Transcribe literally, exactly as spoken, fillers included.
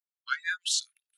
I am settled.